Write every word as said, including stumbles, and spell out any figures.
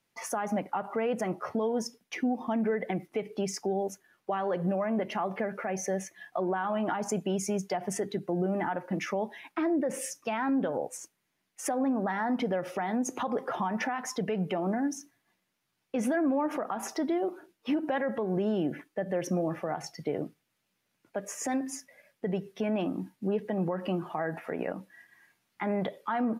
seismic upgrades and closed two hundred fifty schools while ignoring the childcare crisis, allowing I C B C's deficit to balloon out of control, and the scandals, selling land to their friends, public contracts to big donors. Is there more for us to do? You better believe that there's more for us to do. But since the beginning, we've been working hard for you. And I'm